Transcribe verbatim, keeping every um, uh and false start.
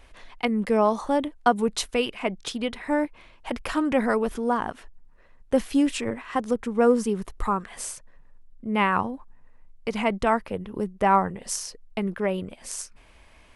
and girlhood, of which fate had cheated her, had come to her with love. The future had looked rosy with promise. Now, it had darkened with dourness and grayness.